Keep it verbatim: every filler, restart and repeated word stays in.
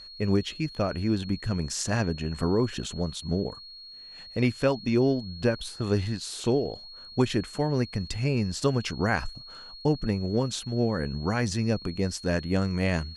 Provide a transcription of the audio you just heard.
in which he thought he was becoming savage and ferocious once more, and he felt the old depths of his soul, which had formerly contained so much wrath, opening once more and rising up against that young man.